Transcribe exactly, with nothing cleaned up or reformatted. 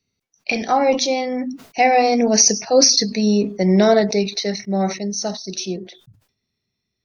In origin, heroin was supposed to be the non-addictive morphine substitute.